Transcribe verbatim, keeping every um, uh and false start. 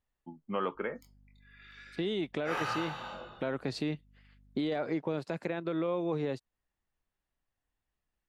¿No lo crees? Sí, claro que sí, claro que sí. Y, a- y cuando estás creando logos y así,